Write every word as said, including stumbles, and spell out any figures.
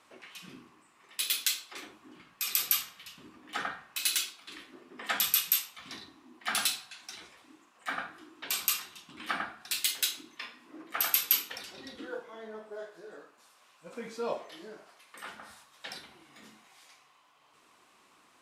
I think so. Yeah.